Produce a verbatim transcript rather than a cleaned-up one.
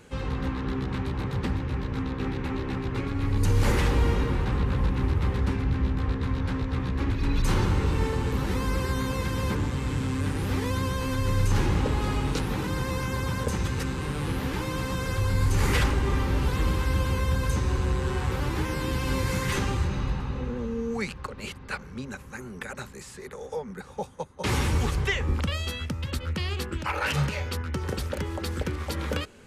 Uy, con estas minas dan ganas de ser hombre. Oh, oh, oh. ¡Usted! ¡Arranque!